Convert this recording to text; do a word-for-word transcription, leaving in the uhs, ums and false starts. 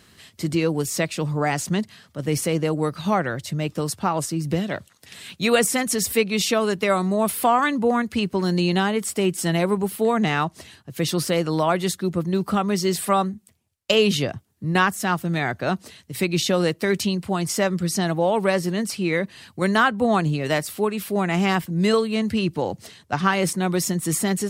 to deal with sexual harassment, but they say they'll work harder to make those policies better. U S. Census figures show that there are more foreign-born people in the United States than ever before now. Officials say the largest group of newcomers is from Asia, not South America. The figures show that thirteen point seven percent of all residents here were not born here. That's forty-four point five million people, the highest number since the census